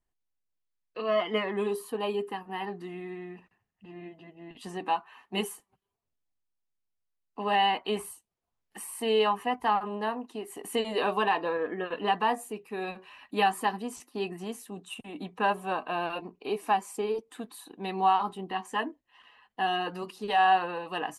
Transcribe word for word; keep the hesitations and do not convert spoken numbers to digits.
Ouais, le le soleil éternel du du du du je sais pas, mais c ouais et c c'est en fait un homme qui est c'est c'est, heu, voilà le le la base, c'est qu'il y a un service qui existe où tu ils peuvent, hem, effacer toute mémoire d'une personne. Heu, donc il y a, heu, voilà,